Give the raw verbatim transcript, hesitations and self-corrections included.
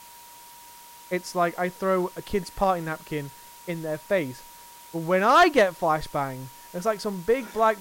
it's like I throw a kid's party napkin in their face. But when I get flashbang, it's like some big black